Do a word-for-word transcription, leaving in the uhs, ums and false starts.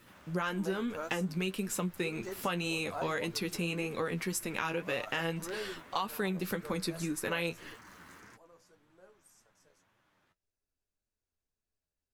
random and making something funny or entertaining or interesting out of it, and offering different points of views. And I